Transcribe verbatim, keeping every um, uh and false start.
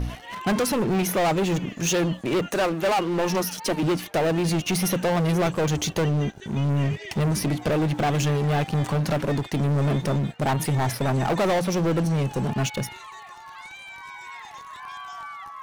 Len to som myslela, vieš, že je teda veľa možností ťa vidieť v televízii, či si sa toho nezlákol, že či to mm, nemusí byť pre ľudí práve že nejakým kontraproduktívnym momentom v rámci hlasovania. A ukázalo sa, že vôbec nie je teda, našťastie.